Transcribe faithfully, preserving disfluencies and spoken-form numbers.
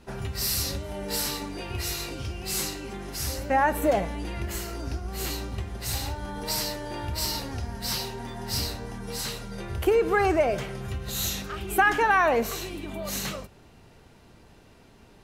That's it. Keep breathing. Sakalarish.